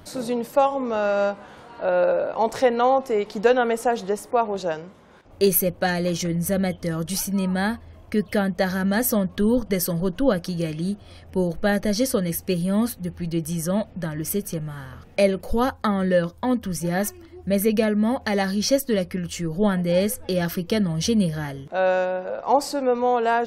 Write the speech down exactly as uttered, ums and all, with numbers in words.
Sous une forme euh, euh, entraînante et qui donne un message d'espoir aux jeunes. Et c'est par les jeunes amateurs du cinéma que Kantarama s'entoure dès son retour à Kigali pour partager son expérience de plus de dix ans dans le septième art. Elle croit en leur enthousiasme, mais également à la richesse de la culture rwandaise et africaine en général. Euh, en ce moment-là,